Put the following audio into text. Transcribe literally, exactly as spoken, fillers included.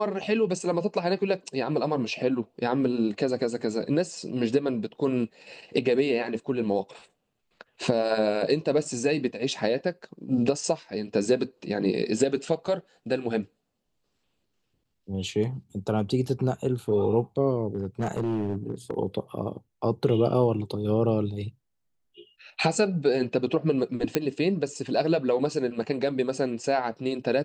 القمر حلو، بس لما تطلع هناك يقول لك يا عم القمر مش حلو، يا عم ال- كذا كذا كذا. الناس مش دايما بتكون ايجابيه يعني في كل المواقف. فانت بس ازاي بتعيش حياتك ده الصح، انت ازاي بت يعني ازاي بتفكر ده المهم. ماشي. انت لما بتيجي تتنقل في اوروبا بتتنقل في قط- قطر بقى ولا طيارة ولا ايه؟ حسب انت بتروح من من فين لفين، بس في الاغلب لو مثلا المكان جنبي مثلا ساعه اتنين تلاته